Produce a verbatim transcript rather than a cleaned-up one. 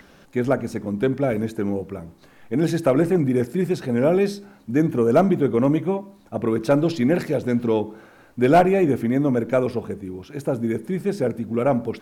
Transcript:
que es la que se contempla en este nuevo plan. En él se establecen directrices generales dentro del ámbito económico, aprovechando sinergias dentro del área y definiendo mercados objetivos. Estas directrices se articularán posteriormente